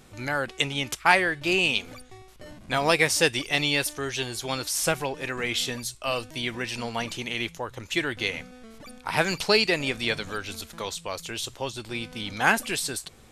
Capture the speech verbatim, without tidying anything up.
merit in the entire game. Now, like I said, the N E S version is one of several iterations of the original nineteen eighty-four computer game. I haven't played any of the other versions of Ghostbusters. Supposedly the Master System